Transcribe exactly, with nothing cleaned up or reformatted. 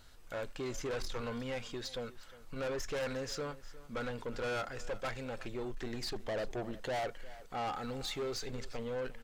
uh, quiere decir Astronomía Houston. Una vez que hagan eso, van a encontrar a esta página que yo utilizo para publicar uh, anuncios en español